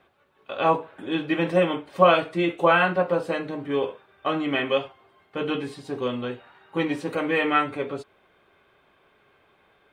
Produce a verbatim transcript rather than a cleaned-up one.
diventeremo forti quaranta per cento in più ogni membro per dodici secondi. Quindi se cambieremo anche per